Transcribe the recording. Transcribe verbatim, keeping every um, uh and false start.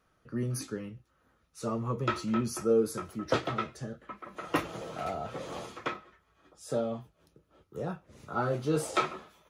green screen. So I'm hoping to use those in future content. Uh, so, yeah, I just